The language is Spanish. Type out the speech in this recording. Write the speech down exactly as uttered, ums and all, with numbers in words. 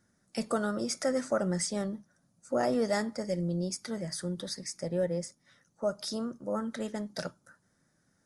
Economista de formación, fue ayudante del ministro de Asuntos Exteriores Joachim von Ribbentrop.